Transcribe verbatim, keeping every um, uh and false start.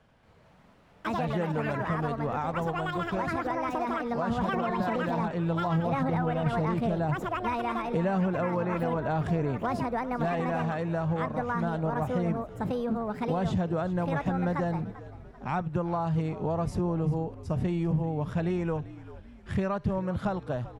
أجل من حمد وأعظم من ذكر وأشهد أن لا إله إلا الله وحده لا شريك له إله الأولين والآخرين وأشهد أن لا إله إلا هو الرحمن الرحيم وأشهد أن محمدا عبد الله ورسوله صفيه وخليله خيرته من خلقه